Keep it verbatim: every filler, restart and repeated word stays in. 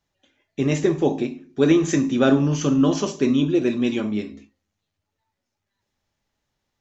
En este enfoque puede incentivar un uso no sostenible del medio ambiente.